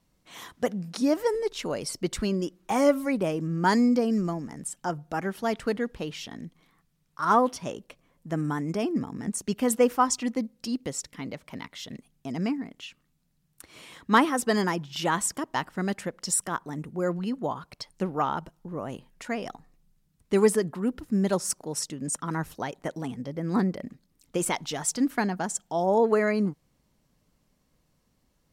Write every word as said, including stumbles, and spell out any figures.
But given the choice between the everyday mundane moments of butterfly twitterpation, I'll take the mundane moments because they foster the deepest kind of connection in a marriage. My husband and I just got back from a trip to Scotland where we walked the Rob Roy Trail. There was a group of middle school students on our flight that landed in London. They sat just in front of us, all wearing